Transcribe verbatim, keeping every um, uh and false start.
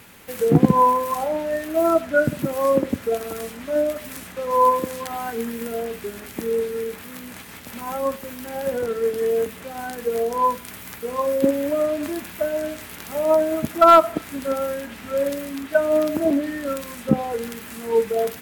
Oh, I love the snow, summer, so I love the beauty, mountain air inside of. So understand how you flop tonight, rain down the hill, there is no bad.